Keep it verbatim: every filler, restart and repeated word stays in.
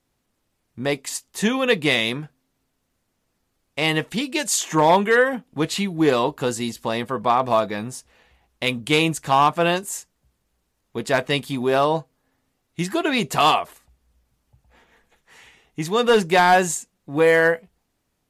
makes two in a game, and if he gets stronger, which he will because he's playing for Bob Huggins, and gains confidence, which I think he will, he's going to be tough. He's one of those guys where